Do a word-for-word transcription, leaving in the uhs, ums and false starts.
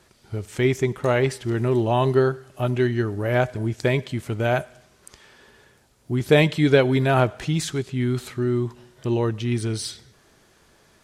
who have faith in Christ. We are no longer under your wrath, and we thank you for that. We thank you that we now have peace with you through the Lord Jesus.